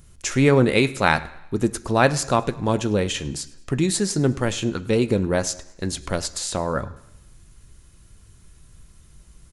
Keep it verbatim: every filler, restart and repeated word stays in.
Trio in A-flat, with its kaleidoscopic modulations, produces an impression of vague unrest and suppressed sorrow.